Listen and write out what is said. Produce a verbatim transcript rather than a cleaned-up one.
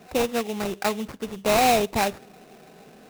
teve alguma, algum tipo de ideia e tal?